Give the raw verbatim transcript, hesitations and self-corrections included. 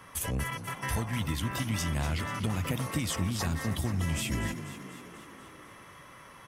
Front produit des outils d'usinage dont la qualité est soumise à un contrôle minutieux.